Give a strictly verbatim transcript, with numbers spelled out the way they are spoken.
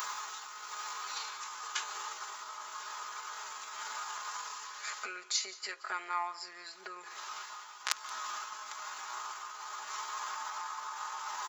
Включите канал Звезду.